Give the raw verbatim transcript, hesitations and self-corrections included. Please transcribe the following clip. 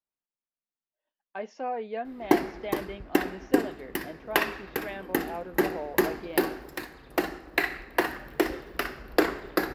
I saw a young man standing on the cylinder and trying to scramble out of the hole again.